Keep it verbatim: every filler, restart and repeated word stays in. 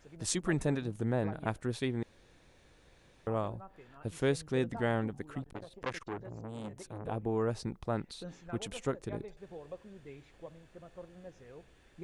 The superintendent of the men, after receiving the morale, had first cleared the ground of the creepers, brushwood, weeds, and arborescent plants which obstructed it.